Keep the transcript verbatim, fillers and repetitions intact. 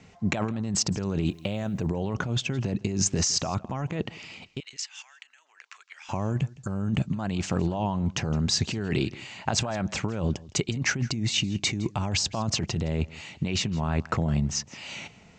government instability and the roller coaster that is this stock market, it is hard to know where to put your hard-earned money for long-term security. That's why I'm thrilled to introduce you to our sponsor today, Nationwide Coins.